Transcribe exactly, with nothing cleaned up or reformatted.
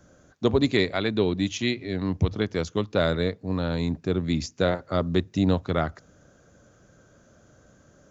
Dopodiché alle dodici ehm, potrete ascoltare una intervista a Bettino Crac.